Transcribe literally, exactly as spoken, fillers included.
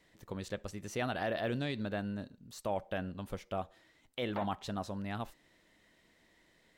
Det kommer ju släppas lite senare. Är, är du nöjd med den starten, de första elva matcherna som ni har haft?